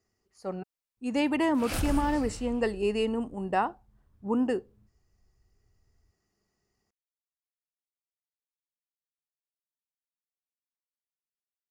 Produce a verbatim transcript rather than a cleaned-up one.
சொன்னார். இதைவிட முக்கியமான விஷயங்கள் ஏதேனும் உண்டா? உண்டு.